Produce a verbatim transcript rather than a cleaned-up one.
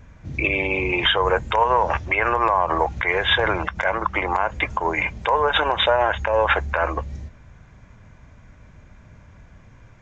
y sobre todo viendo lo, lo que es el cambio climático, y todo eso nos ha estado afectando.